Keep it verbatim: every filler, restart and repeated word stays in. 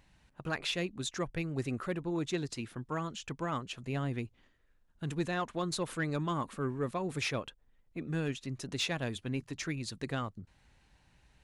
A black shape was dropping with incredible agility from branch to branch of the ivy, and without once offering a mark for a revolver shot, it merged into the shadows beneath the trees of the garden.